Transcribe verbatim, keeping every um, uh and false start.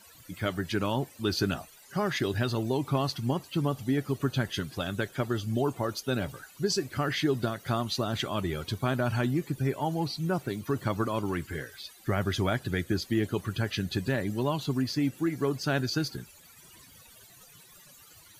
The coverage at all? Listen up. CarShield has a low-cost month-to-month vehicle protection plan that covers more parts than ever. Visit carshield.com slash audio to find out how you can pay almost nothing for covered auto repairs. Drivers who activate this vehicle protection today will also receive free roadside assistance.